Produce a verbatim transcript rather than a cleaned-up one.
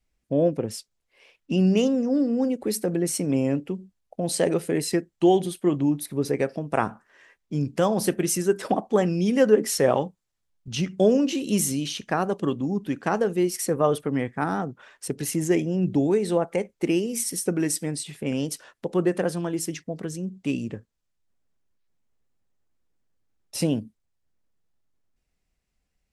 compras, e nenhum único estabelecimento consegue oferecer todos os produtos que você quer comprar. Então, você precisa ter uma planilha do Excel de onde existe cada produto, e cada vez que você vai ao supermercado, você precisa ir em dois ou até três estabelecimentos diferentes para poder trazer uma lista de compras inteira. Sim.